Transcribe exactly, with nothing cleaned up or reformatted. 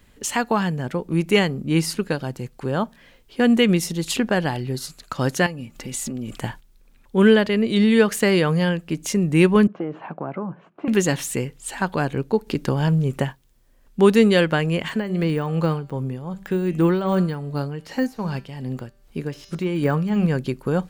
사과 하나로 위대한 예술가가 됐고요. 현대 미술의 출발을 알려준 거장이 됐습니다. 오늘날에는 인류 역사에 영향을 끼친 네 번째 사과로 스티브 잡스의 사과를 꼽기도 합니다. 모든 열방이 하나님의 영광을 보며 그 놀라운 영광을 찬송하게 하는 것, 이것이 우리의 영향력이고요.